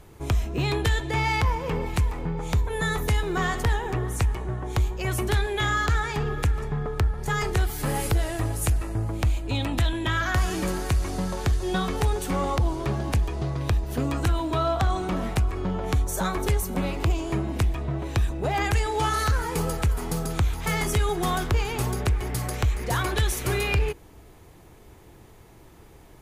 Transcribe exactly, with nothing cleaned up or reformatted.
In the day, nothing matters. It's the night, time that flatters. In the night, no control. Through the wall, something's breaking. Wearing white as you walking down the street.